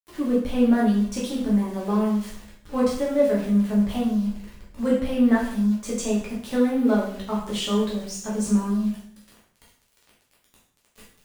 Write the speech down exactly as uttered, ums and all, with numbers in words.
who would pay money to keep a man alive, or to deliver him from pain, would pay nothing to take a killing load off the shoulders of his mind.